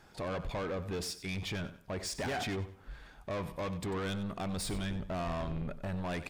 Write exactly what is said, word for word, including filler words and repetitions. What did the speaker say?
are a part of this ancient like statue yeah. of, of Durin, I'm assuming. Um, and like